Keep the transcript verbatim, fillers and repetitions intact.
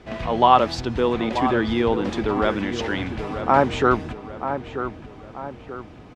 a lot of stability to their yield and to their revenue stream. I'm sure, I'm sure, I'm sure.